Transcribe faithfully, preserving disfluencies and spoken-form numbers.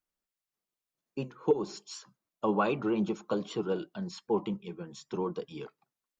It hosts a wide range of cultural and sporting events throughout the year.